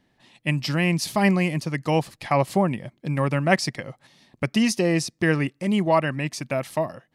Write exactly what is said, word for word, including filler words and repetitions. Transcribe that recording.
and drains finally into the Gulf of California in northern Mexico. But these days, barely any water makes it that far.